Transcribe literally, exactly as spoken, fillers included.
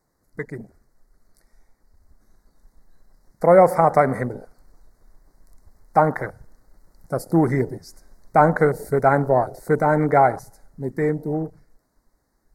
beginnen. Treuer Vater im Himmel, danke, dass du hier bist. Danke für dein Wort, für deinen Geist, mit dem du